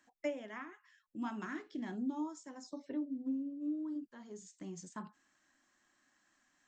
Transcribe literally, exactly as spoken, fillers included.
operar uma máquina, nossa, ela sofreu muita resistência, sabe.